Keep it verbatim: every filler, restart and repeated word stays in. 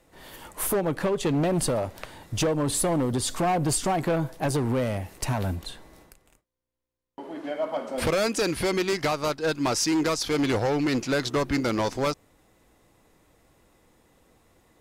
Former coach and mentor Jomo Sono described the striker as a rare talent. Friends and family gathered at Masinga's family home in Klerksdorp in the northwest